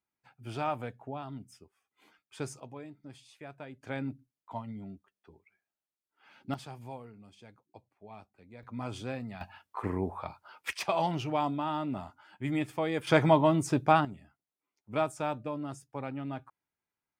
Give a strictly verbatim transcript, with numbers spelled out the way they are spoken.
wrzawę kłamców, przez obojętność świata i trend koniunktury. Nasza wolność jak opłatek, jak marzenia krucha, wciąż łamana w imię Twoje, Wszechmogący Panie. Wraca do nas poraniona